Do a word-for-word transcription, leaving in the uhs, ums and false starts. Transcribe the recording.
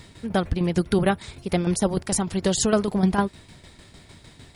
del primer d'octubre, i també hem sabut que Sant Fruitós, sobre el documental